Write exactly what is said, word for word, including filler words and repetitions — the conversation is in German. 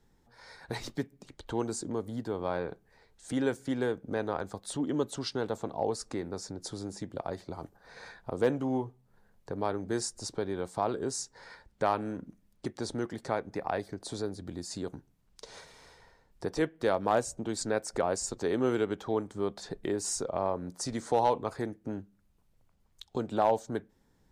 Ich, be- ich betone das immer wieder, weil viele, viele Männer einfach zu immer zu schnell davon ausgehen, dass sie eine zu sensible Eichel haben. Aber wenn du der Meinung bist, dass bei dir der Fall ist, dann gibt es Möglichkeiten, die Eichel zu sensibilisieren. Der Tipp, der am meisten durchs Netz geistert, der immer wieder betont wird, ist, ähm, zieh die Vorhaut nach hinten und lauf mit